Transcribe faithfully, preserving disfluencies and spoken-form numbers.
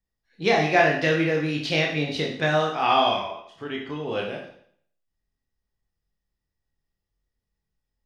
Yeah, he got a WWE Championship belt. Oh, it's pretty cool, isn't it?